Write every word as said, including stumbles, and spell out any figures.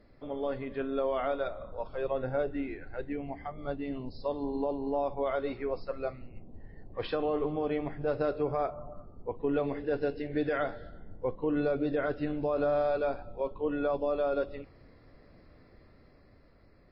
الله جل وعلا وخير الهدي هدي محمد صلى الله عليه وسلم وشر الأمور محدثاتها وكل محدثة بدعة وكل بدعة ضلالة وكل ضلالة